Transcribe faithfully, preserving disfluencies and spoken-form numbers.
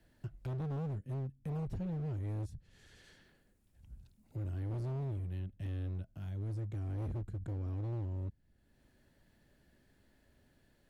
I didn't either. And, and I'll tell you why is when I was in the unit and I was a guy who could go out alone,